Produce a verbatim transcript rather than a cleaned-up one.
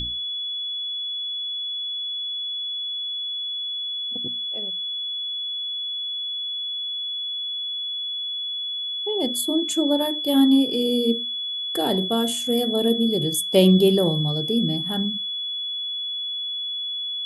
Evet. Evet, sonuç olarak yani e, galiba şuraya varabiliriz. Dengeli olmalı değil mi? Hem